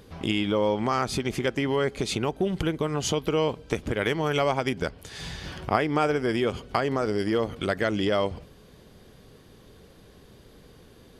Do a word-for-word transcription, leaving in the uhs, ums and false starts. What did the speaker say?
Y lo más significativo es que si no cumplen con nosotros, te esperaremos en la bajadita. Ay, madre de Dios, ay, madre de Dios, la que has liado.